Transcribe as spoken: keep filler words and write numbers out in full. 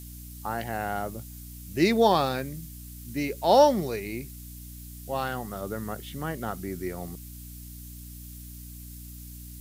I have the one, the only, well, I don't know, there might, she might not be the only.